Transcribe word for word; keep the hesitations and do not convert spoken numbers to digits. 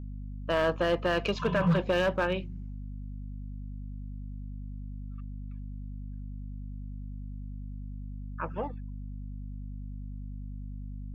T'as, t'as, t'as, qu'est-ce que t'as préféré à Paris? Ah bon?